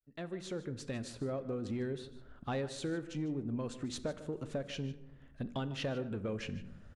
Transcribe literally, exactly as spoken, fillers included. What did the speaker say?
In every circumstance throughout those years, I have served you with the most respectful affection and unshadowed devotion.